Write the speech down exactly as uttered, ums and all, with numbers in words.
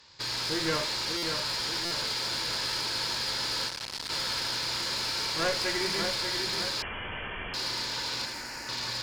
There you go. There you go. There you go. All right, take it easy. All right, take it easy.